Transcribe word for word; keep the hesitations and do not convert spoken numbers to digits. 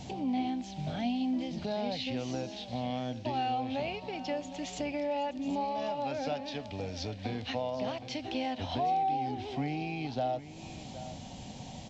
Nan's mind is Gosh, vicious. Your lips are delicious. Well, maybe just a cigarette more. Never such a blizzard before. I've got to get home. Baby, you'd freeze out.